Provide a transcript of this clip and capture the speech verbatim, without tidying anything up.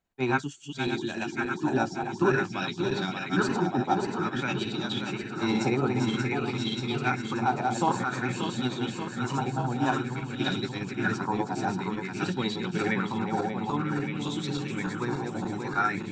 pegar sus, sus las, las, las, las aventuras, no se son culpables, el cerebro tiene el cerebro tiene solamente absorbe y encima que movilidad y la desarrollo facial, no se puede, pero son sucesos que se pueden enfocar en